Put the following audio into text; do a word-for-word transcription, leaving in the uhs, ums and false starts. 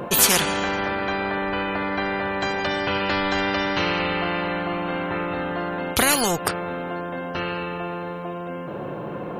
Ветер. Пролог.